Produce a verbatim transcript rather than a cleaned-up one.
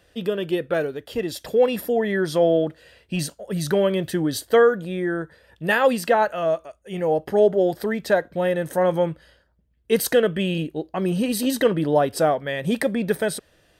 He's going to get better. The kid is twenty-four years old. He's he's going into his third year. Now he's got a you know a Pro Bowl three tech playing in front of him. It's going to be, I mean, he's he's going to be lights out, man. He could be defensive.